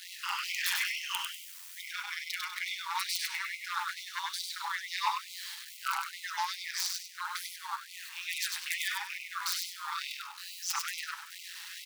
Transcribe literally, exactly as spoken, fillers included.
Somebody